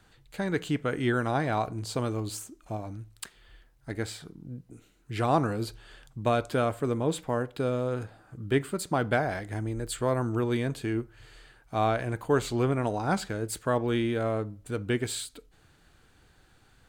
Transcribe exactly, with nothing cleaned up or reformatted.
kind of keep an ear and eye out in some of those, um, I guess, genres. But uh, for the most part, uh, Bigfoot's my bag. I mean, it's what I'm really into. Uh, and of course, living in Alaska, it's probably uh, the biggest